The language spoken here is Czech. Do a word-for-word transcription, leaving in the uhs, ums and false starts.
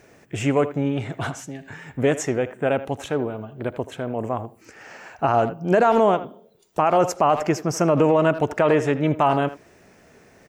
životní vlastně věci, ve které potřebujeme, kde potřebujeme odvahu. A nedávno, pár let zpátky, jsme se na dovolené potkali s jedním pánem.